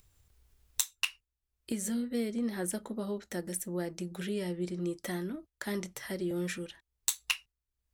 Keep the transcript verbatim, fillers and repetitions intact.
Izooba eri nihaza kubaho obutagasi bwa diguri abiri n'itaano kandi tihariyo njura.